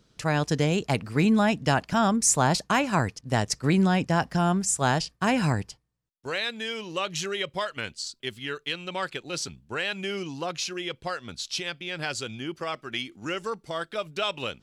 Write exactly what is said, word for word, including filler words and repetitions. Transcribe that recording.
Trial today at greenlight.com slash iHeart. That's greenlight.com slash iHeart. Brand new luxury apartments. If you're in the market, listen. Brand new luxury apartments. Champion has a new property, River Park of Dublin.